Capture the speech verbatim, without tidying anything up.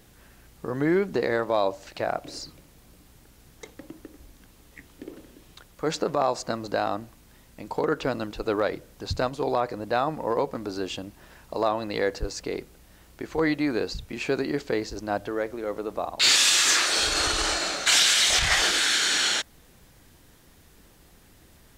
Remove the air valve caps. Push the valve stems down and quarter turn them to the right. The stems will lock in the down or open position, allowing the air to escape. Before you do this, be sure that your face is not directly over the valve.